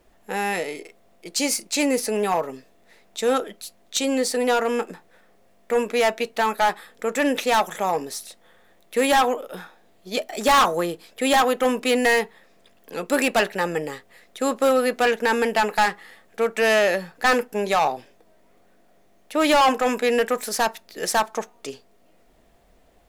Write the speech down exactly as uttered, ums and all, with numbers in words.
Chini sengnyorum. Chini sengnyorum tumpia pitanka tutun liao lomus. Tu yao yawi, tu yawi tumpin pergi balik namena. Tu pergi balik namen dan ka tut kan yao. Tu yao tumpin tut sap sap tutti.